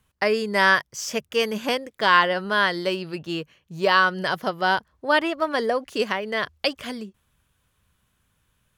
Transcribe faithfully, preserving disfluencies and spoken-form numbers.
ꯑꯩꯅ ꯁꯦꯀꯦꯟ ꯍꯦꯟꯗ ꯀꯥꯔ ꯑꯃ ꯂꯩꯕꯒꯤ ꯌꯥꯝꯅ ꯑꯐꯕ ꯋꯥꯔꯦꯞ ꯑꯃ ꯂꯧꯈꯤ ꯍꯥꯏꯅ ꯑꯩ ꯈꯜꯂꯤ꯫